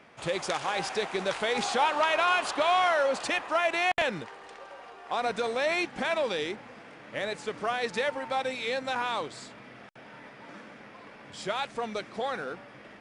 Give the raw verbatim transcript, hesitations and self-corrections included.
Takes a high stick in the face, shot right on, score! It was tipped right in on a delayed penalty, and it surprised everybody in the house. Shot from the corner.